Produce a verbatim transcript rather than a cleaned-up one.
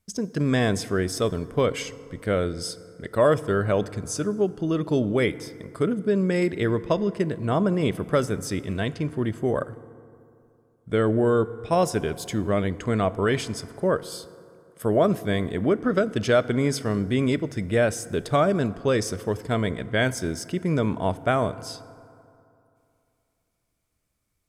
distant demands for a southern push, because MacArthur held considerable political weight and could have been made a Republican nominee for presidency in nineteen forty-four. There were positives to running twin operations, of course. For one thing, it would prevent the Japanese from being able to guess the time and place of forthcoming advances, keeping them off balance.